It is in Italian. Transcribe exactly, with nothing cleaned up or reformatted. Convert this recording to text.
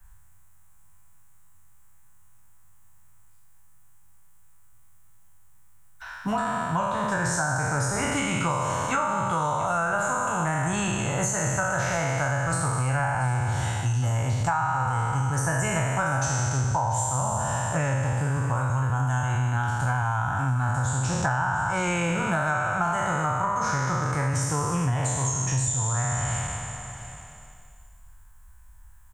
Molto interessante questo. Io ti dico, io ho avuto eh, la fortuna di essere stata scelta da questo che era eh, il, il capo de, di questa azienda, che poi mi ha ceduto il posto eh, perché lui poi voleva andare in un'altra, in un'altra società, e lui mi ha detto che mi ha proprio scelto perché ha visto in me il suo successore.